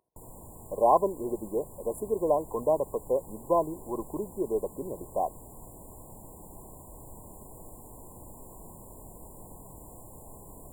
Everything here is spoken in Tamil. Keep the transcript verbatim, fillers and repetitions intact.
ராவல் எழுதிய ரசிகர்களால் கொண்டாடப்பட்ட இக்பாலின் ஒரு குறுகிய வேடத்தில் நடித்தார்.